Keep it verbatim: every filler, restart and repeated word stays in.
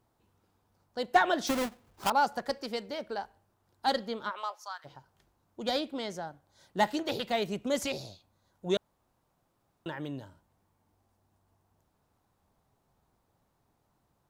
طيب تعمل شنو؟ خلاص تكتف يديك؟ لا، أردم أعمال صالحة وجايك ميزان. لكن دي حكاية يتمسح ويمنع منها.